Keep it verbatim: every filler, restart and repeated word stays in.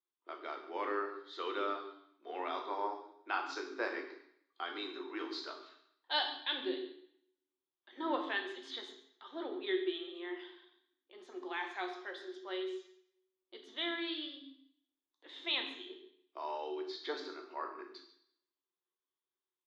I've got water, soda, more alcohol. Not synthetic. I mean the real stuff. Uh, I'm good. No offense, it's just a little weird being here. In some glasshouse person's place. It's very... fancy. Oh, it's just an apartment.